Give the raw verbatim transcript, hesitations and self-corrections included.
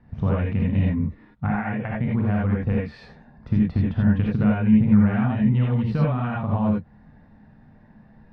athletic, and, and I, I think we have what it takes to, to turn just about anything around. And, you know, when you sell non-alcoholic